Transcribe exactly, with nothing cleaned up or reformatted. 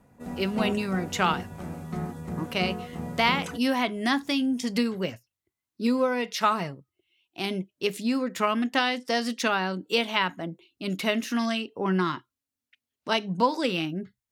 if, when you were a child. Okay? That you had nothing to do with. You were a child. And if you were traumatized as a child, it happened, intentionally or not. Like bullying